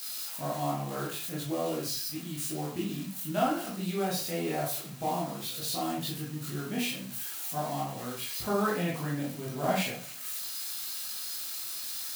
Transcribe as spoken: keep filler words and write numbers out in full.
are on alert, as well as the E four B. None of the U S A F bombers assigned to the nuclear mission are on alert, per an agreement with Russia.